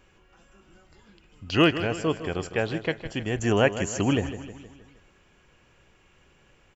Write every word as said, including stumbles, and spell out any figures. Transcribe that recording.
джой, красотка, расскажи, как у тебя дела, кисуля?